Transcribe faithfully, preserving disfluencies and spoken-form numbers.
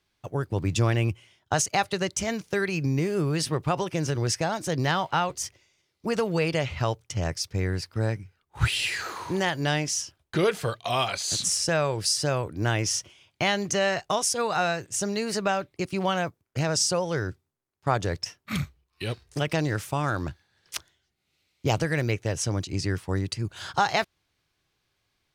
Work will be joining us after the ten thirty news. Republicans in Wisconsin now out with a way to help taxpayers, Greg. Whew. Isn't that nice? Good for us. That's so, so nice. And uh, also uh, some news about if you want to have a solar project. Yep. Like on your farm. Yeah, they're going to make that so much easier for you, too. Uh, after